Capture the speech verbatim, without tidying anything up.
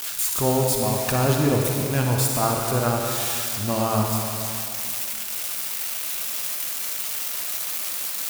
Colts mal každý rok iného startera, no a